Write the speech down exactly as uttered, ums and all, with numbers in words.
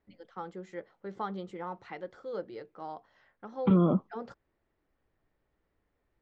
那个汤就是会放进去，然后排的特别高，然后嗯然后特